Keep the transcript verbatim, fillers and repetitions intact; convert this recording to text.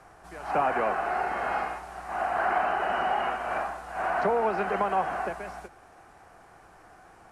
Stadion. Tore sind immer noch der beste.